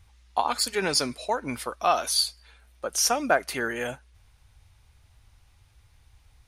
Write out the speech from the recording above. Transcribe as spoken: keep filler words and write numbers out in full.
Oxygen is important for us, but some bacteria